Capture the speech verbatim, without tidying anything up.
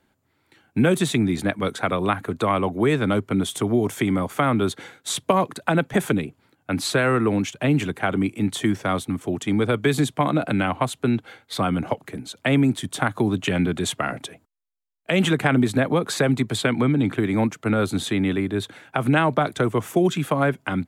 Noticing these networks had a lack of dialogue with and openness toward female founders sparked an epiphany, and Sarah launched Angel Academy in two thousand fourteen with her business partner and now husband, Simon Hopkins, aiming to tackle the gender disparity. Angel Academy's network, seventy percent women, including entrepreneurs and senior leaders, have now backed over forty-five